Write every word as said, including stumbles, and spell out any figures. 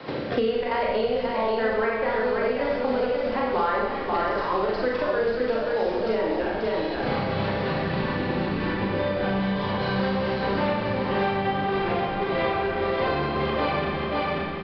Keep at eight, their breakdown of latest political headlines as Congress returns to the full agenda.